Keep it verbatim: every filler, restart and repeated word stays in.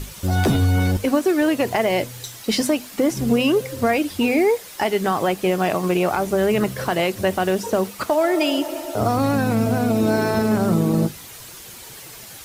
It was a really good edit. It's just like this wink right here. I did not like it in my own video. I was literally gonna cut it because I thought it was so corny. Oh.